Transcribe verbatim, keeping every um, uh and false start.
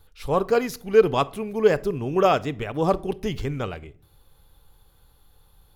সরকারি স্কুলের বাথরুমগুলো এত নোংরা যে ব্যবহার করতেই ঘেন্না লাগে।